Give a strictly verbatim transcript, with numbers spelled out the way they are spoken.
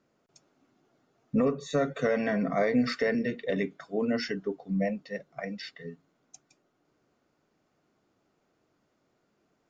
Nutzer können eigenständig elektronische Dokumente einstellen.